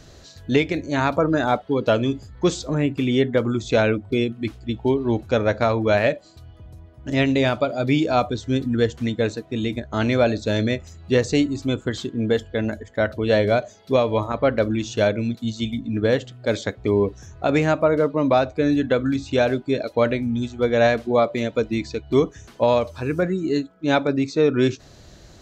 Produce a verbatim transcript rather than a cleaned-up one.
लेकिन यहाँ पर मैं आपको बता दूँ कुछ समय के लिए डब्ल्यू सी आर के बिक्री को रोक कर रखा हुआ है एंड यहाँ पर अभी आप इसमें इन्वेस्ट नहीं कर सकते, लेकिन आने वाले समय में जैसे ही इसमें फिर से इन्वेस्ट करना स्टार्ट हो जाएगा तो आप वहाँ पर डब्ल्यू सी आर में इजीली इन्वेस्ट कर सकते हो। अब यहाँ पर अगर अपन बात करें जो डब्ल्यू सी आर के अकॉर्डिंग न्यूज़ वगैरह है वो आप यहाँ पर देख सकते हो। और फरवरी यहाँ पर देख सकते हो